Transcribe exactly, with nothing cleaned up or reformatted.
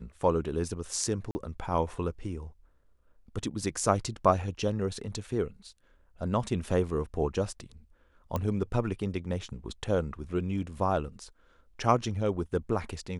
followed Elizabeth's simple and powerful appeal, but it was excited by her generous interference, and not in favour of poor Justine, on whom the public indignation was turned with renewed violence, charging her with the blackest